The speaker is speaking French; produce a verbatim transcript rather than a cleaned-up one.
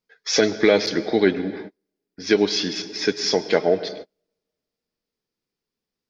cinq place Le Couredoux, zéro six, sept cent quarante